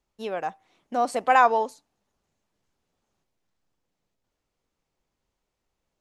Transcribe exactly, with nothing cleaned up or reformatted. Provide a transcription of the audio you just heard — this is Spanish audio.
Y verdad. No sé, para vos.